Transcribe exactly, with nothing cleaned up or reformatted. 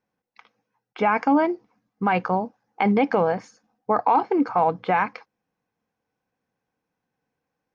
Jacqueline, Michael, and Nicholas were often called Jack.